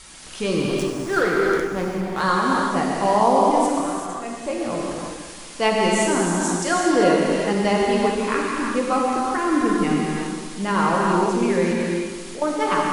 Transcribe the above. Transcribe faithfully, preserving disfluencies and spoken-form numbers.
King was furious when he found that all his arts had failed, that his son still lived, and that he would have to give up the crown to him now he was married, or that